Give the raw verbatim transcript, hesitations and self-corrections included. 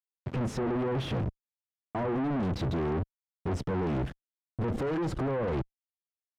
reconciliation. All we need to do is believe. The third is glory.